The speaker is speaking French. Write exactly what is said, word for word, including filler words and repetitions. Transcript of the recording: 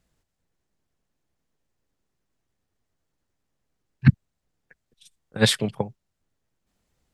Ouais, je comprends.